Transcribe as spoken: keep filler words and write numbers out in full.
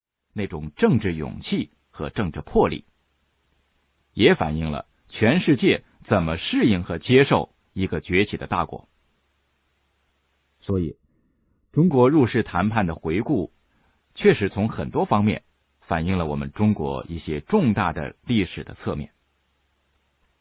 那种政治勇气和政治魄力，也反映了全世界怎么适应和接受一个崛起的大国。所以，中国入世谈判的回顾，确实从很多方面反映了我们中国一些重大的历史的侧面。